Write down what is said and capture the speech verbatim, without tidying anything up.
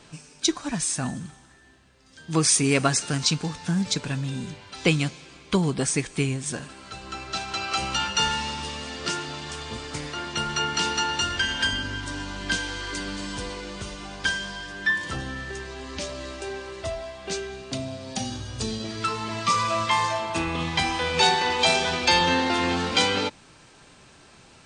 de coração. Você é bastante importante para mim, tenha toda a certeza.